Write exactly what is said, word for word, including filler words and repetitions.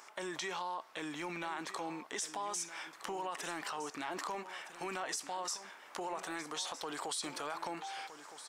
الجهة اليمنى عندكم اسباس بور لا ترانك. خاوتنا عندكم هنا اسباس بور لا ترانك باش تحطوا لي كوستيم تاعكم.